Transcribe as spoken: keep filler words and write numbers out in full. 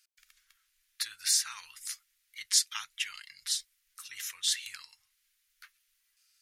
To the south, its adjoins Clifford's Hill.